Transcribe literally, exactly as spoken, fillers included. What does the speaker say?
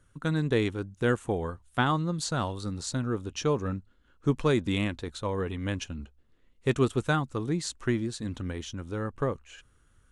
Jonathan and David, therefore, found themselves in the center of the children who played the antics already mentioned. It was without the least previous intimation of their approach.